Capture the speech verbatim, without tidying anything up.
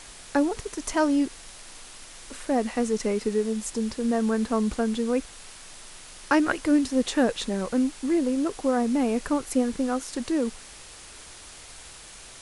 I wanted to tell you " Fred hesitated an instant and then went on plungingly. "I might go into the church now, and really, look where I may, I can't see anything else to do."